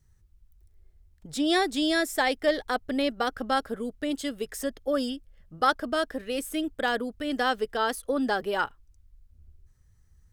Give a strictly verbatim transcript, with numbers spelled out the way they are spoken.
जि'यां जि'यां साइकल अपने बक्ख बक्ख रूपें च विकसत होई, बक्ख बक्ख रेसिंग प्रारूपें दा विकास होंदा गेआ।